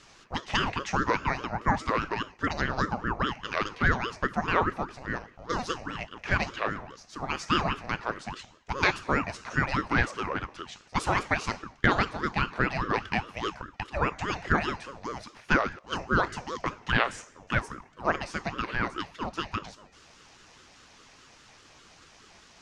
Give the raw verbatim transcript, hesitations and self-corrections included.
We can't control that knowing the reverse day being brutally illegally re-engaging calories, but for now we focus on losing weight and cutting calories, so we're going to stay away from that conversation. The next point is cardio vascular adaptation. This one is pretty simple. I like to look at cardio like a vehicle. If you are doing cardio to lose fat, you want to be a gas guzzler. You want to be something that has a fuel tank that just